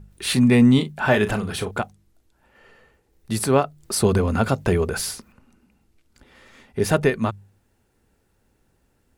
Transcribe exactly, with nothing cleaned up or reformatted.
神殿に入れたのでしょうか。実はそうではなかったようです。えさて、ま